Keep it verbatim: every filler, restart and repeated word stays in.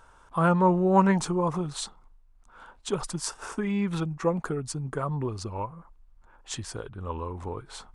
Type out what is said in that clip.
I am a warning to others, just as thieves and drunkards and gamblers are, she said in a low voice.